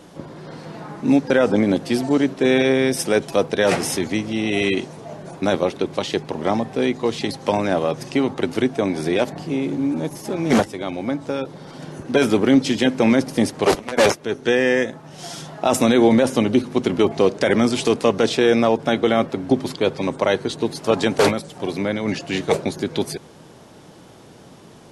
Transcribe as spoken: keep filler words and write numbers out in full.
Но трябва да минат изборите, след това трябва да се види най-важното е каква ще е програмата и кой ще изпълнява. Такива предварителни заявки не са ни на сега момента. Без да броим, че джентълменските ни споразумения с ПП, аз на негово място не бих употребил този термин, защото това беше една от най-голямата глупост, която направиха, защото това джентълменско споразумение унищожиха Конституция.